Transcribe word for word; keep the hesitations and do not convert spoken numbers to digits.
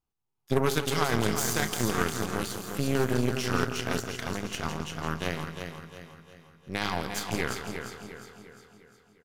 There was a time when secularism was feared in the church as the coming challenge of our day. Now it's here.